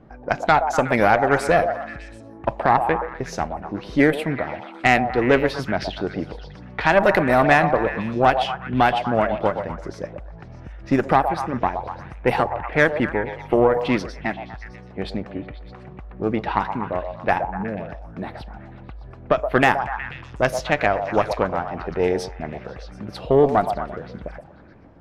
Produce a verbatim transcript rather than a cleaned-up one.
That's not something that I've ever said. A prophet is someone who hears from God and delivers his message to the people. Kind of like a mailman, but with much, much more important things to say. See, the prophets in the Bible, they help prepare people for Jesus. And here's a sneak peek. We'll be talking about that more next month. But for now, let's check out what's going on in today's Memo verse, this whole month's Memo verse, in fact.